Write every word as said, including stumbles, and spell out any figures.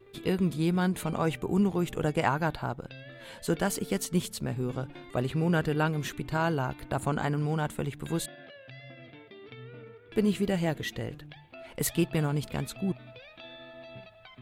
irgendjemand von euch beunruhigt oder geärgert habe, sodass ich jetzt nichts mehr höre, weil ich monatelang im Spital lag, davon einen Monat völlig bewusst, bin ich wiederhergestellt. Es geht mir noch nicht ganz gut.